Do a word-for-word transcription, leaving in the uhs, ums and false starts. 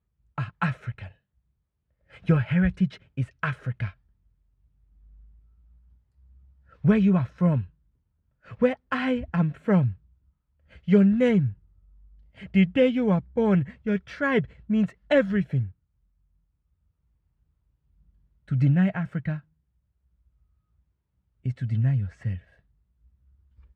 are African. Your heritage is Africa. Where you are from, where I am from, your name, the day you were born, your tribe means everything. To deny Africa is to deny yourself.